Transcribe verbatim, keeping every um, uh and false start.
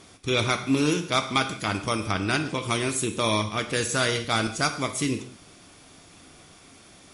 เพื่อรับมือกับมาตรการผ่อนผันนั้นพวกเขายังสืบต่อเอาใจใส่การซักวัคซีน